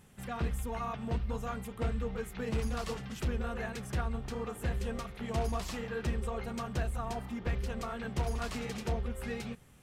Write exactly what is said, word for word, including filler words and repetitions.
Gar nichts zu haben und nur sagen zu können, du bist behindert und ein Spinner, der nichts kann und nur das Äffchen macht wie Homers Schädel. Dem sollte man besser auf die Bäckchen mal nen Boner geben, Vocals legen.